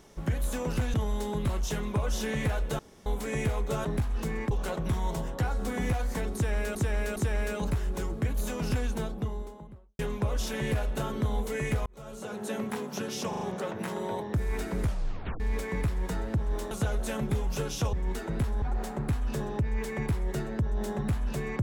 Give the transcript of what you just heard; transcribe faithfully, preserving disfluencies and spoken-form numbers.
Ведь всю жизнь, но чем больше я дам в ее глотку ко дну. Как бы я хотел, хотел любить всю жизнь одну. Чем больше я тону в ее глазах, тем глубже шел ко дну. Затем глубже шел.